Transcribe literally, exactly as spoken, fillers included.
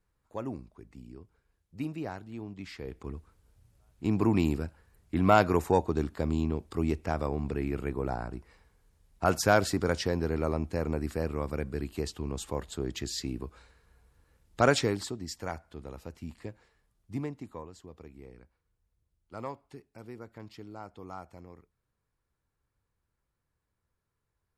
qualunque dio, di inviargli un discepolo. Imbruniva, il magro fuoco del camino proiettava ombre irregolari. Alzarsi per accendere la lanterna di ferro avrebbe richiesto uno sforzo eccessivo. Paracelso, distratto dalla fatica, dimenticò la sua preghiera. La notte aveva cancellato l'Atanor